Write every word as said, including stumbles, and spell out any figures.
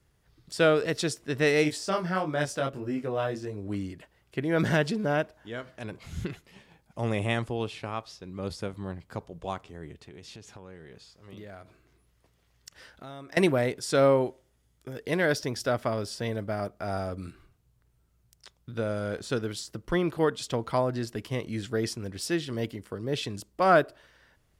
So it's just that they somehow messed up legalizing weed. Can you imagine that? Yep. And only a handful of shops, and most of them are in a couple block area too. It's just hilarious. I mean, yeah. Um, anyway, so the interesting stuff I was saying about um, the so the Supreme Court just told colleges they can't use race in the decision making for admissions, but